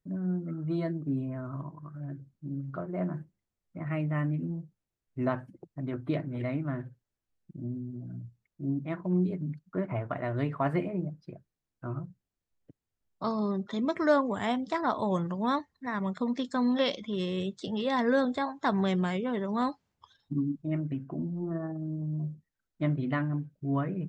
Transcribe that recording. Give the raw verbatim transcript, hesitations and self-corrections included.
Ừ, sinh viên thì ờ, ừ, có lẽ là sẽ hay ra những luật điều kiện gì đấy mà ừ, ừ, em không nghĩ có thể gọi là gây khó dễ đi ạ chị ạ. Đó. Ờ, thế mức lương của em chắc là ổn đúng không? Làm ở công ty công nghệ thì chị nghĩ là lương chắc cũng tầm mười mấy rồi đúng không? Ừ, em thì cũng ờ, em thì đang năm cuối